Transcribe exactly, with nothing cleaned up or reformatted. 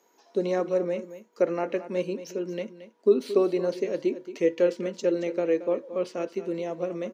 दुनिया भर में कर्नाटक में ही फिल्म ने कुल सौ दिनों से अधिक थिएटर्स में चलने का रिकॉर्ड और साथ ही दुनिया भर में